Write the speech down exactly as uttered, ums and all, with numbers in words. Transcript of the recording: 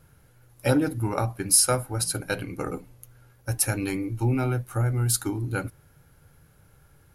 Elliott grew up in south-western Edinburgh, attending Boonallee Primary School then.